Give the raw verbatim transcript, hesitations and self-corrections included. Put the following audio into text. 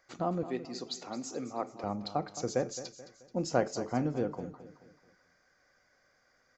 Aufnahme wird die Substanz im Magen-Darm-Trakt zersetzt und zeigt so keine Wirkung.